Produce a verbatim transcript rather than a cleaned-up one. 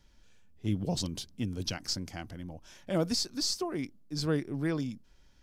he wasn't in the Jackson camp anymore. Anyway, this this story is very, really